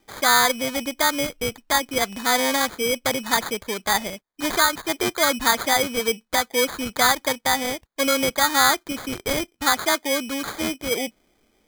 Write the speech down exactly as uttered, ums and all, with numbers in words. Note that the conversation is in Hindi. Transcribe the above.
चार विविधता में एकता की अवधारणा से परिभाषित होता है, जो सांस्कृतिक और भाषाई विविधता को स्वीकार करता है। उन्होंने कहा, किसी एक भाषा को दूसरे के